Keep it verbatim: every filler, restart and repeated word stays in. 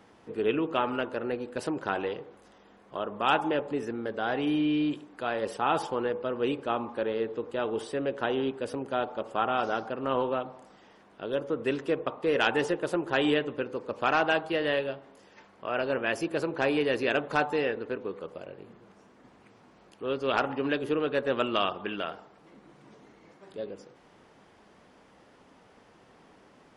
घरेलू काम न करने की कसम खा ले और बाद में अपनी जिम्मेदारी का एहसास होने पर वही काम करे, तो क्या गुस्से में खाई हुई कसम का कफारा अदा करना होगा? अगर तो दिल के पक्के इरादे से कसम खाई है तो फिर तो कफारा अदा किया जाएगा, और अगर वैसी कसम खाई है जैसी अरब खाते हैं तो फिर कोई कफारा नहीं। तो, तो हर जुमले के शुरू में कहते हैं वल्लाह बिल्लाह, क्या कर सकते।